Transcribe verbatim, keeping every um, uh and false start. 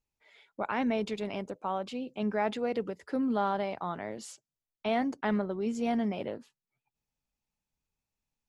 where I majored in anthropology and graduated with cum laude honors. And I'm a Louisiana native.